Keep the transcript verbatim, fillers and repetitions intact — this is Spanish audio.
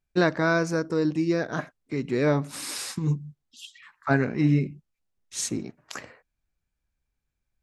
la casa todo el día, ah, que llueva. Bueno, y sí.